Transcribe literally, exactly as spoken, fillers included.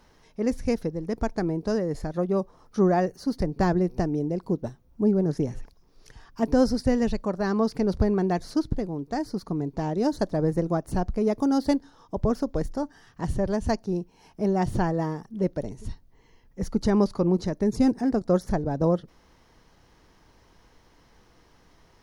Él es jefe del Departamento de Desarrollo Rural Sustentable también del CUTBA. Muy buenos días. A todos ustedes les recordamos que nos pueden mandar sus preguntas, sus comentarios a través del WhatsApp que ya conocen o, por supuesto, hacerlas aquí en la sala de prensa. Escuchamos con mucha atención al doctor Salvador